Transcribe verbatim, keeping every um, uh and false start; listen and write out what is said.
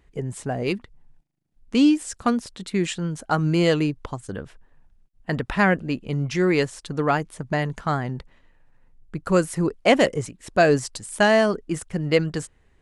enslaved, these constitutions are merely positive, and apparently injurious to the rights of mankind, because whoever is exposed to sale is condemned to